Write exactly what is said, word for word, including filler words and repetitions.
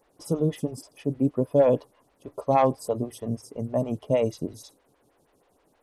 solutions should be preferred to cloud solutions in many cases.